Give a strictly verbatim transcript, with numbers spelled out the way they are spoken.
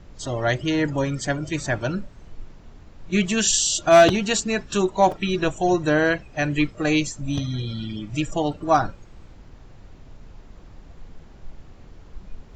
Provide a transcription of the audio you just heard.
So right here, Boeing seven three seven. You just uh, you just need to copy the folder and replace the default one.